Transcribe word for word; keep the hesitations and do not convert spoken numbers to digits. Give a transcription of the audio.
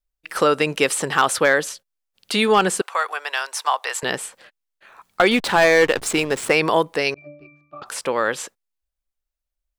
clothing, gifts, and housewares? Do you want to support women-owned small business? Are you tired of seeing the same old thing in big box stores?